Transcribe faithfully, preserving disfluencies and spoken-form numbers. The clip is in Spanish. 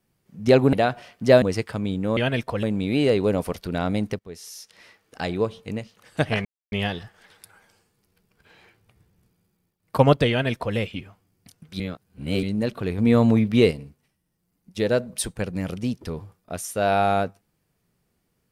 de alguna manera ya vengo ese camino en, el en mi vida y bueno, afortunadamente pues ahí voy en él. Genial. ¿Cómo te iba en el colegio? Bien, en el colegio me iba muy bien. Yo era súper nerdito. Hasta